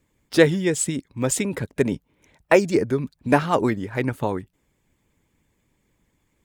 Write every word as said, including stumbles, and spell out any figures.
ꯆꯍꯤ ꯑꯁꯤ ꯃꯁꯤꯡ ꯈꯛꯇꯅꯤ꯫ ꯑꯩꯗꯤ ꯑꯗꯨꯝ ꯅꯍꯥ ꯑꯣꯏꯔꯤ ꯍꯥꯏꯅ ꯐꯥꯎꯏ꯫